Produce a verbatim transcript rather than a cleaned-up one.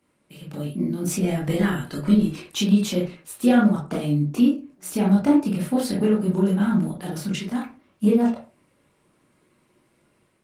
e poi non si è avverato, quindi ci dice stiamo attenti, stiamo attenti che forse quello che volevamo dalla società in realtà